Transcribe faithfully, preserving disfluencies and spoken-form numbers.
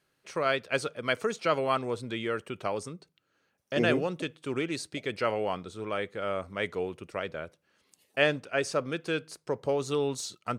tried, as my first Java one was in the year two thousand, and mm-hmm. I wanted to really speak at Java one. This was like uh, my goal to try that. And I submitted proposals un-